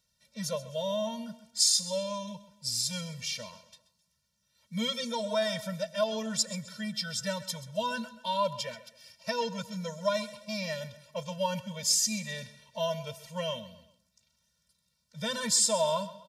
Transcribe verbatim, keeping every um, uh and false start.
is a long, slow zoom shot, moving away from the elders and creatures down to one object held within the right hand of the one who is seated on the throne. Then I saw